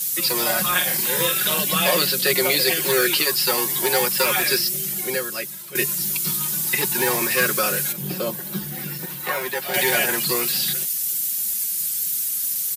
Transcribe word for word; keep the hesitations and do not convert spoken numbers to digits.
Some of that. All of us have taken music when we were kids, so we know what's up. It just, we never, like, put it, hit the nail on the head about it. So, yeah, we definitely do have that influence.